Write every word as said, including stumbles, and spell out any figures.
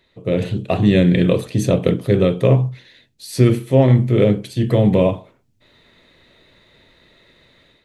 s'appelle Alien et l'autre qui s'appelle Predator, se font un peu un petit combat.